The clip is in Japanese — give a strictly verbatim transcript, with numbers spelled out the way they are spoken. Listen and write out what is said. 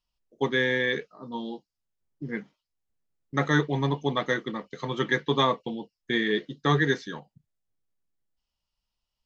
ここであの、ね、仲良女の子仲良くなって彼女ゲットだと思って行ったわけですよ。